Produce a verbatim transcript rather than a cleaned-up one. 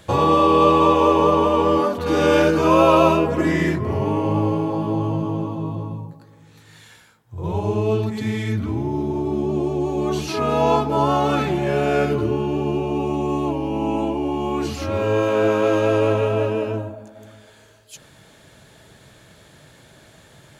O Ty dobrý Bog, o Ty dušo moje duše.